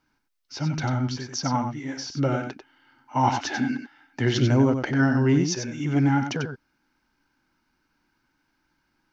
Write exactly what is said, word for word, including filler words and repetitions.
Sometimes it's obvious, but often there's no apparent reason even after